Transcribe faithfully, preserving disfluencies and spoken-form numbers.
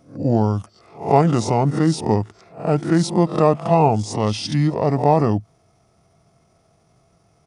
org. Find us on Facebook at facebook dot com slash Steve Adubato.